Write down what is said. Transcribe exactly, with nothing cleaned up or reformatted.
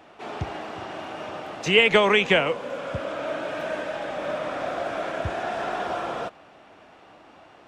Diego Rico.